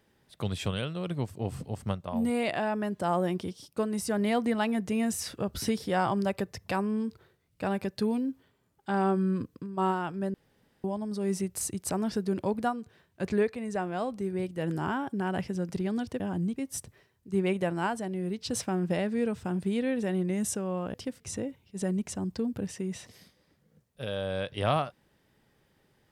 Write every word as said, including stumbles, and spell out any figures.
Is het conditioneel nodig of, of, of mentaal? Nee, uh, mentaal denk ik. Conditioneel, die lange dingen op zich, ja, omdat ik het kan, kan ik het doen. Um, maar men, gewoon om zoiets iets, iets anders te doen. Ook dan, het leuke is dan wel, die week daarna, nadat je zo driehonderd hebt, ja, niet wist, die week daarna zijn je ritjes van vijf uur of van vier uur, zijn ineens zo uitgefixt, hè? Je bent niks aan het doen, precies. Uh, ja,